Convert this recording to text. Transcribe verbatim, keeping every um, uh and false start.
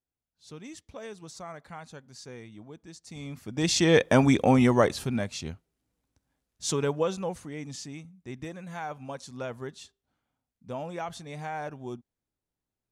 So these players would sign a contract to say, you're with this team for this year, and we own your rights for next year. So there was no free agency. They didn't have much leverage. The only option they had would